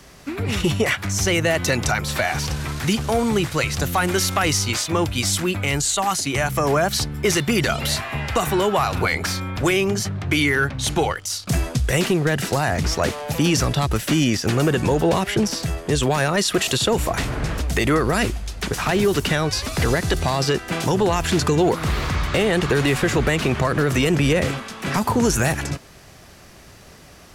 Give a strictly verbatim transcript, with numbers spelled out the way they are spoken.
Mm. Yeah, say that ten times fast. The only place to find the spicy, smoky, sweet, and saucy F O Fs is at B-Dubs. Buffalo Wild Wings. Wings, beer, sports. Banking red flags like fees on top of fees and limited mobile options is why I switched to SoFi. They do it right, with high-yield accounts, direct deposit, mobile options galore. And they're the official banking partner of the N B A. How cool is that?